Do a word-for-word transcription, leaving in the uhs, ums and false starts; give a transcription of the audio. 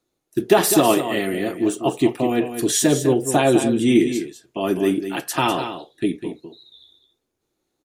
The Dacite area was occupied for several thousand years by the Atayal people.